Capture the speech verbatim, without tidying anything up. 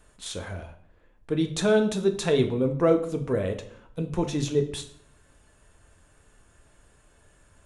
sir. But he turned to the table and broke the bread and put his lips